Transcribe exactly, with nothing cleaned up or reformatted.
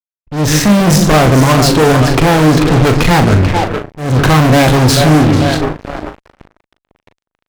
He is seized by the monster and carried to the cavern, where the combat ensues.